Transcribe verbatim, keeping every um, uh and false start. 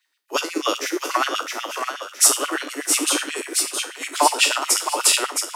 Whether you love true high love, true high love, celebrity, teams reviews, you call the shots, call the shots.